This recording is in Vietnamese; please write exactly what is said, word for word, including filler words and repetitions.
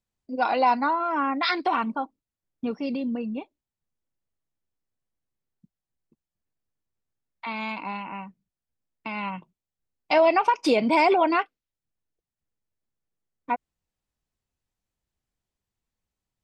gọi là nó nó an toàn không, nhiều khi đi mình ấy. À à à à em ơi, nó phát triển thế luôn á? Thật.